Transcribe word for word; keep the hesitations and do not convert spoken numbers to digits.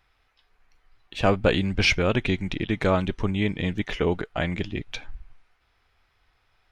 Ich habe bei Ihnen Beschwerde gegen die illegalen Deponien in Wicklow eingelegt.